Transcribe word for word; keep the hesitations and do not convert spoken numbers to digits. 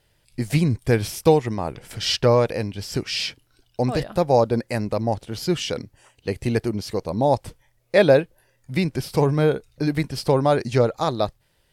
Vinterstormar förstör en resurs. Om oh, detta ja. var den enda matresursen, lägg till ett underskott av mat. Eller vinterstormar, vinterstormar gör alla